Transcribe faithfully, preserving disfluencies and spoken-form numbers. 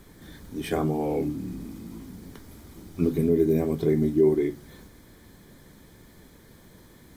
diciamo, quello che noi riteniamo tra i migliori